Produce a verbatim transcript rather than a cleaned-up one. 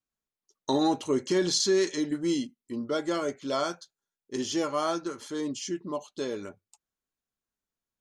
Entre Kelsey et lui, une bagarre éclate et Gerald fait une chute mortelle.